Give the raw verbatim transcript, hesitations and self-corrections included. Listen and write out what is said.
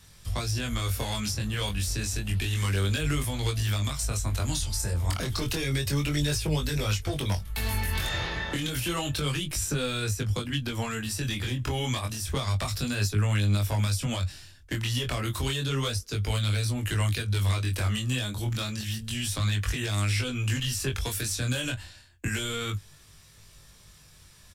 Troisième forum senior du C S C du Pays Moléonais, le vendredi vingt mars à Saint-Amand-sur-Sèvre. Côté météo, domination des nuages pour demain. Une violente rixe euh, s'est produite devant le lycée des Grippeaux mardi soir à Parthenay, selon une information euh, publiée par le Courrier de l'Ouest. Pour une raison que l'enquête devra déterminer, un groupe d'individus s'en est pris à un jeune du lycée professionnel. Le